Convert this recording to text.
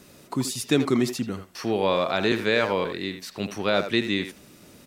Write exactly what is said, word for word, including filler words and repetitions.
écosystème comestible. Pour euh, aller vers euh, et ce qu'on pourrait appeler des